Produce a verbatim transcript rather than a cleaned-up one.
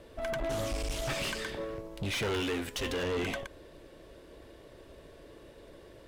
You shall live today.